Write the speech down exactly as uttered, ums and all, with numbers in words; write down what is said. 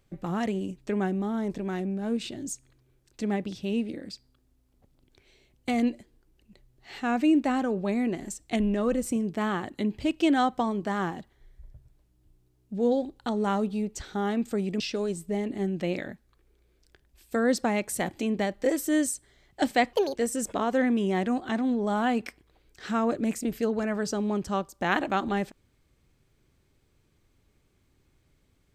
body, through my mind, through my emotions, through my behaviors. And having that awareness and noticing that and picking up on that will allow you time for you to choose then and there. First, by accepting that this is affecting me, this is bothering me. I don't I don't like how it makes me feel whenever someone talks bad about my